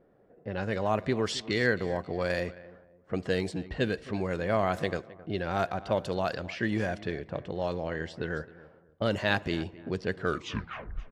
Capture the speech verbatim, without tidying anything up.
And I think a lot of people are scared to walk away from things and pivot from where they are. I think, you know, I, I talk to a lot, I'm sure you have too, I talk to a lot of lawyers that are unhappy with their current